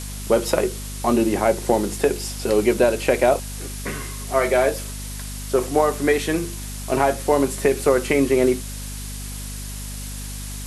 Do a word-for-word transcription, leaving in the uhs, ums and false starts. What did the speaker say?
website under the high performance tips, so give that a check out. Alright guys, so for more information on high performance tips or changing any